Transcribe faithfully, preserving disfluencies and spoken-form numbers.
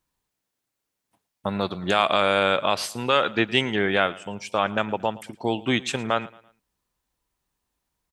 Anladım. Ya e, aslında dediğin gibi, yani sonuçta annem babam Türk olduğu için ben